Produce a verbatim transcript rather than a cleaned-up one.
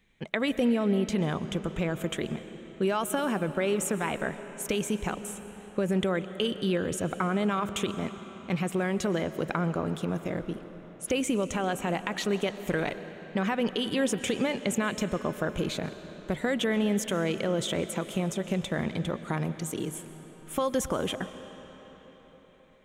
Everything you'll need to know to prepare for treatment. We also have a brave survivor, Stacy Peltz, who has endured eight years of on and off treatment and has learned to live with ongoing chemotherapy. Stacy will tell us how to actually get through it. Now, having eight years of treatment is not typical for a patient, but her journey and story illustrates how cancer can turn into a chronic disease. Full disclosure,